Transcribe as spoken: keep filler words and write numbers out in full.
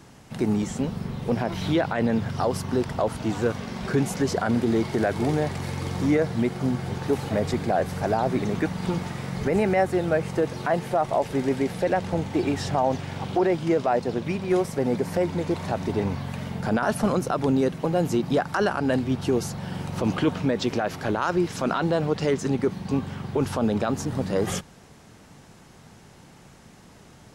genießen und hat hier einen Ausblick auf diese künstlich angelegte Lagune, hier mitten im Club Magic Life Kalawi in Ägypten. Wenn ihr mehr sehen möchtet, einfach auf w w w punkt feller punkt de schauen oder hier weitere Videos. Wenn ihr gefällt mir gibt, habt ihr den Kanal von uns abonniert und dann seht ihr alle anderen Videos vom Club Magic Life Kalawi, von anderen Hotels in Ägypten und von den ganzen Hotels